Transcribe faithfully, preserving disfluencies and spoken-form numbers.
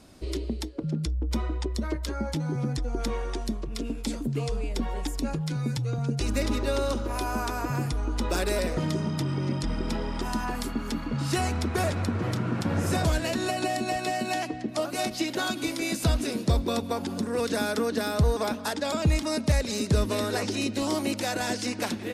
It's Davido, Bade, shake babe. Say one le le le le le le. Okay, she don't give me something. Pop pop pop, Roja Roja over. I don't even tell you governor like she do me karashika.